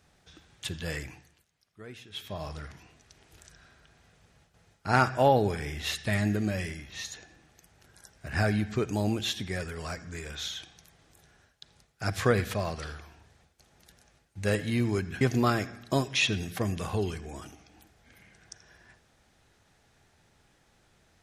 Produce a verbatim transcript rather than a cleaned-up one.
today. Gracious Father, I always stand amazed at how you put moments together like this. I pray, Father, that you would give my unction from the Holy One.